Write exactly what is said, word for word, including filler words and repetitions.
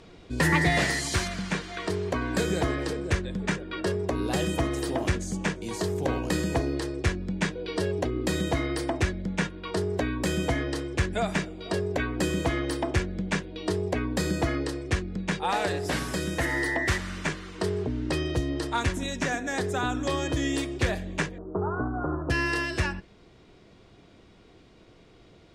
Life with phones is fun. Yeah. Iris. Auntie Janet alone.